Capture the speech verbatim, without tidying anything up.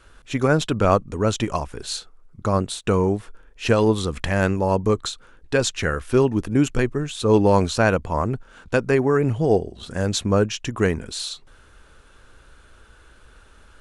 She glanced about the rusty office. Gaunt stove, shelves of tan law books, desk chair filled with newspapers so long sat upon that they were in holes and smudged to grayness.